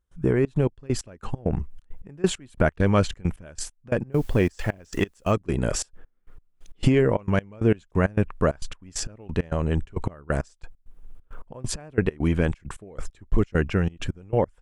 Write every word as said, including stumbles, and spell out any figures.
There is no place like home. In this respect, I must confess that no place has its ugliness. Here on my mother's granite breast we settled down and took our rest. On Saturday we ventured forth to push our journey to the north.